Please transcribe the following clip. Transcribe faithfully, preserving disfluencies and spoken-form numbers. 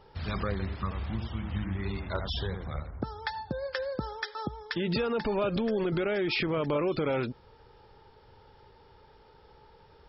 Добавить по вкусу Юлии от шефа. Идя на поводу у набирающего обороты рождения.